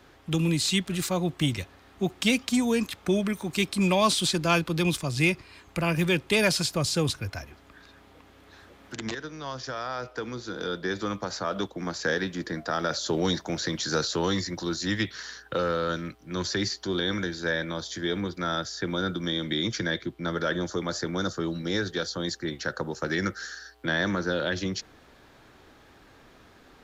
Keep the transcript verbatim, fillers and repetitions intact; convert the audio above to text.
do município de Farroupilha. O que que o ente público, o que que nós, sociedade, podemos fazer para reverter essa situação, secretário? Primeiro, nós já estamos, desde o ano passado, com uma série de tentar ações, conscientizações, inclusive, uh, não sei se tu lembras, é, nós tivemos na Semana do Meio Ambiente, né, que na verdade não foi uma semana, foi um mês de ações que a gente acabou fazendo, né, mas a, a gente